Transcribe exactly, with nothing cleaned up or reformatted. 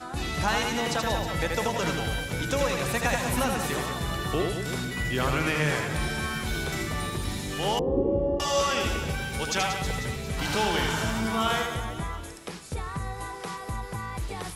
帰りのお茶もペットボトルの伊藤園が世界初なんですよ。お、やるね。おーい、お茶伊藤園うまい。